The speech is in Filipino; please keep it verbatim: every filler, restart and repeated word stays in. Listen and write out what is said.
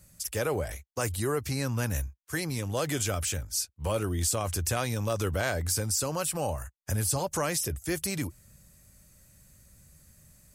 Getaway, like European linen, premium luggage options, buttery soft Italian leather bags, and so much more. And it's all priced at fifty to